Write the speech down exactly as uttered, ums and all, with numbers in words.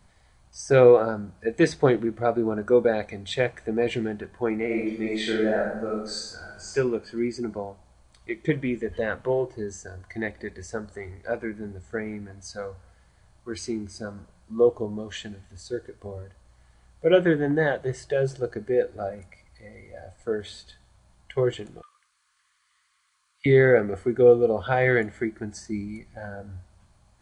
So um, at this point, we probably want to go back and check the measurement at point eight, make sure that looks uh, still looks reasonable. It could be that that bolt is um, connected to something other than the frame, and so we're seeing some local motion of the circuit board. But other than that, this does look a bit like a uh, first torsion mode. Here, um, if we go a little higher in frequency, um,